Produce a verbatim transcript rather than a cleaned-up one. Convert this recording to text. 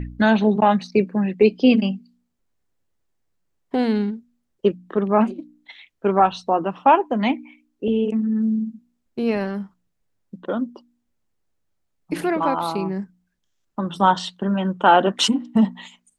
Nós levámos tipo uns biquíni, Hum, tipo por baixo, por baixo lá da farda, né? E hum, yeah. pronto, E vamos foram para a lá, piscina. vamos lá experimentar a piscina.